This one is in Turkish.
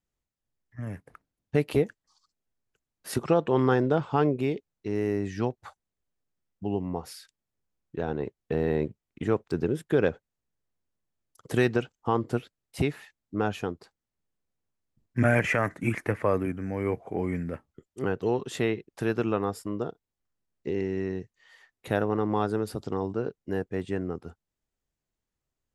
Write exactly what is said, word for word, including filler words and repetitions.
Evet. Peki Silk Road Online'da hangi e, job bulunmaz? Yani e, job dediğimiz görev. Trader, Hunter, Thief, Merchant. Merchant ilk defa duydum, o yok oyunda. Evet, o şey Trader'ların aslında e, kervana malzeme satın aldığı N P C'nin adı.